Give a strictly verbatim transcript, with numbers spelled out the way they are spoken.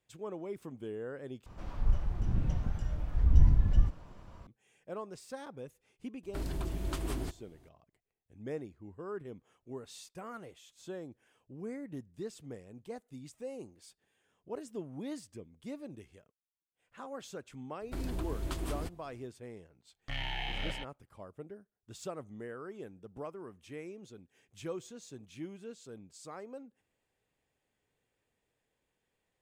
One away from there, and he and on the Sabbath he began to teach in the synagogue, and many who heard him were astonished, saying, "Where did this man get these things? What is the wisdom given to him? How are such mighty works done by his hands? Is this not the carpenter, the son of Mary, and the brother of James, and Joseph, and Judas, and Simon?"